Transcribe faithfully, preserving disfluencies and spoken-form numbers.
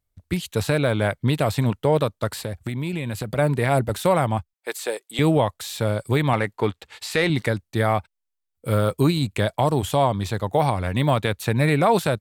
pihta sellele, mida sinult oodatakse või milline see brändi hääl peaks olema, et see jõuaks võimalikult selgelt ja õige arusaamisega kohale. Niimoodi, et see neli lauset